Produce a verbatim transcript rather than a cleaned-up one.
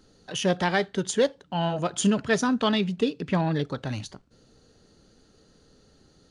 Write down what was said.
Je t'arrête tout de suite. On va... Tu nous représentes ton invité et puis on l'écoute à l'instant.